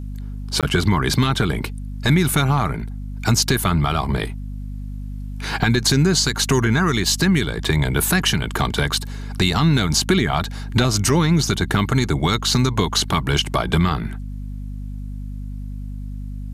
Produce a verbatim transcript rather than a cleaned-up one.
such as Maurice Maeterlinck, Emile Verhaeren, and Stéphane Mallarmé. And it's in this extraordinarily stimulating and affectionate context the unknown Spilliard does drawings that accompany the works and the books published by de Man.